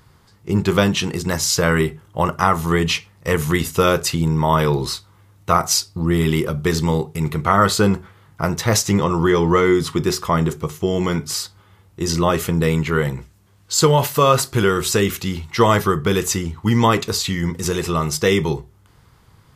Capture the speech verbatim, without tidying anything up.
Intervention is necessary on average every thirteen miles. That's really abysmal in comparison, and testing on real roads with this kind of performance is life-endangering. So our first pillar of safety, driver ability, we might assume is a little unstable.